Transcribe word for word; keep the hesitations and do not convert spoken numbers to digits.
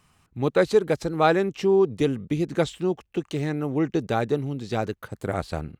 مُتٲثِر گژھَن والٮ۪ن چھُ دِل بِہِتھ گژھنُک تہٕ کینٛہَن وٕلٹہٕ دادٮ۪ن ہُنٛد زِیٛادٕ خطرٕ آسان۔